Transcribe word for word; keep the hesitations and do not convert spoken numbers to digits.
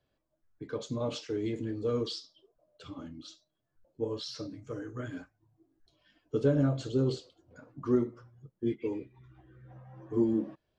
because mastery, even in those times, was something very rare. But then out of those group of people who